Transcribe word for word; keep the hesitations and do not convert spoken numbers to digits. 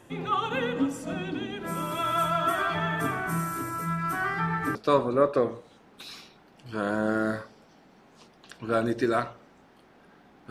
טוב או לא טוב, ו... ועניתי לה,